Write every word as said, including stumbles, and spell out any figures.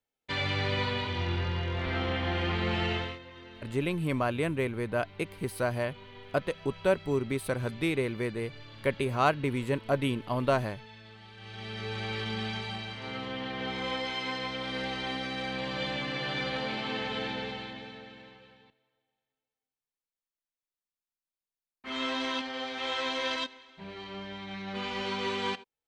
Darjeeling Himalayan railway ਦਾ ਇੱਕ ਹਿੱਸਾ ਹੈ ਅਤੇ ਉੱਤਰ ਪੂਰਬੀ ਸਰਹੱਦੀ ਰੇਲਵੇ ਦੇ ਕਟਿਹਾਰ ਡਿਵੀਜ਼ਨ ਅਧੀਨ ਆਉਂਦਾ ਹੈ।